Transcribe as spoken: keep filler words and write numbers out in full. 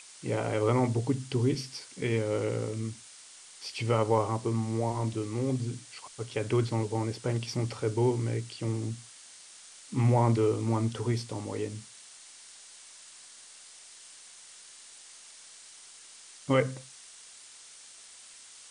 Il y a vraiment beaucoup de touristes et hem, si tu veux avoir un peu moins de monde, je crois qu'il y a d'autres endroits en Espagne qui sont très beaux, mais qui ont moins de moins de touristes en moyenne. Ouais,